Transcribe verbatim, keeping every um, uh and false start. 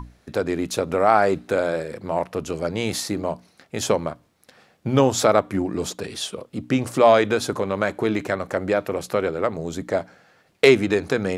di Richard Wright, è morto giovanissimo, insomma non sarà più lo stesso. I Pink Floyd, secondo me, quelli che hanno cambiato la storia della musica, evidentemente